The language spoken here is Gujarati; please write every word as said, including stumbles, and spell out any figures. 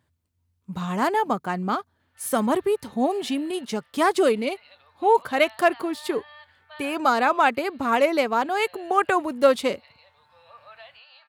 ભાડાના મકાનમાં સમર્પિત હોમ જિમની જગ્યા જોઈને હું ખરેખર ખુશ છું, તે મારા માટે ભાડે લેવાનો એક મોટો મુદ્દો છે.